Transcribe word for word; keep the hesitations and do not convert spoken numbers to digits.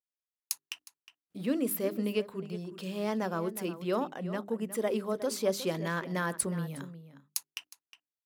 UNICEF nĩ gĩkundi kĩheanaga ũteithio na kũgitĩra ihoto cia ciana na atumia.